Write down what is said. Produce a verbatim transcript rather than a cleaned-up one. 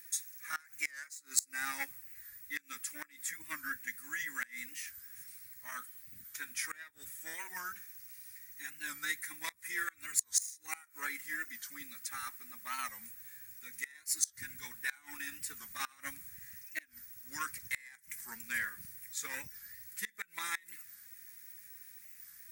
hot gas is now in the twenty-two hundred degree range, are can travel forward, and then they come up here, and there's a slot right here between the top and the bottom. The gases can go down into the bottom and work aft from there. So keep in mind,